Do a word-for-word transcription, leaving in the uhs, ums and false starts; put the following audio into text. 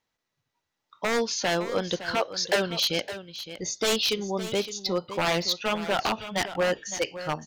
Also, also under Cox ownership, ownership, the station won bids to acquire stronger off-network sitcoms.